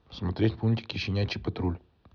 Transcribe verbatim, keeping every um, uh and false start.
смотреть мультики щенячий патруль